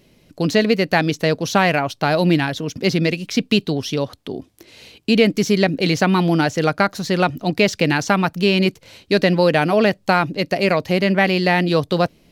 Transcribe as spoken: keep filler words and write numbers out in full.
kun selvitetään, mistä joku sairaus tai ominaisuus, esimerkiksi pituus, johtuu. Identtisillä eli samanmunaisilla kaksosilla on keskenään samat geenit, joten voidaan olettaa, että erot heidän välillään johtuvat